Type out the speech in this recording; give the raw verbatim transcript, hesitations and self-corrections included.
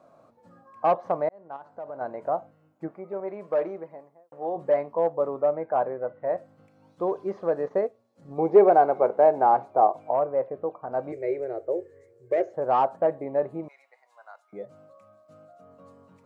अब समय नाश्ता बनाने का, क्योंकि जो मेरी बड़ी बहन है वो बैंक ऑफ बड़ौदा में कार्यरत है, तो इस वजह से मुझे बनाना पड़ता है नाश्ता। और वैसे तो खाना भी मैं ही बनाता हूँ, बस रात का डिनर ही मेरी बहन बनाती है।